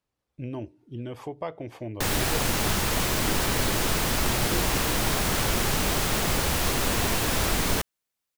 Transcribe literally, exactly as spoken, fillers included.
Non, il ne faut pas confondre les deux.